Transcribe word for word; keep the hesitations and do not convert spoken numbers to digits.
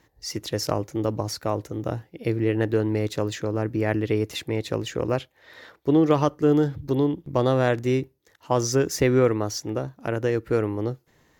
stres altında, baskı altında evlerine dönmeye çalışıyorlar, bir yerlere yetişmeye çalışıyorlar. Bunun rahatlığını, bunun bana verdiği hazzı seviyorum aslında. Arada yapıyorum bunu.